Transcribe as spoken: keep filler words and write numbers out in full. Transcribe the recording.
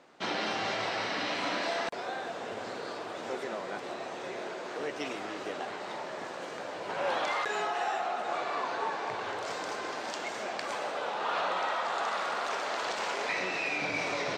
都进了我了，都会听你意见的。